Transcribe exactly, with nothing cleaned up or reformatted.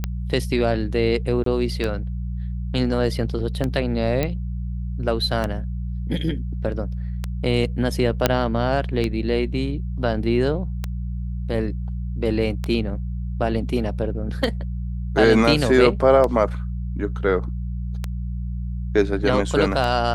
Festival de Eurovisión, mil novecientos ochenta y nueve, Lausana, perdón. Eh, Nacida para amar, Lady Lady, Bandido, Bel Valentino, Valentina, perdón. Eh, Valentino, nacido ¿ve? para amar, yo creo que esa ya me Yo suena. colocaba